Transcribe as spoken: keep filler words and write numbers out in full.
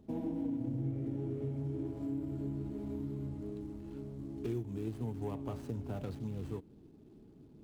Eu mesmo vou apacentar as minhas ovelhas.